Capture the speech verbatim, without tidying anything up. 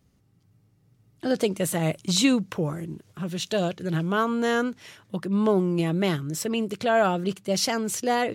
Och då tänkte jag så här, YouPorn har förstört den här mannen och många män som inte klarar av riktiga känslor